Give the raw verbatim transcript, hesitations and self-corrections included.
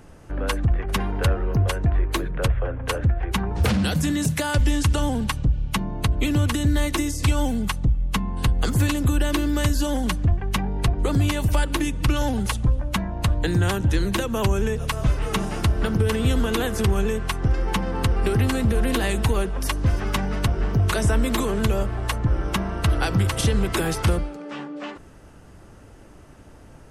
Mister Romantic, Mister Fantastic. Nothing is carved in stone. You know the night is young. I'm feeling good, I'm in my zone. Brought me a fat big blonde. And now them daba wallet. I'm burning in my lights wallet. Dirty me dirty like what? Cause I'm a good love. I be shame me can't stop.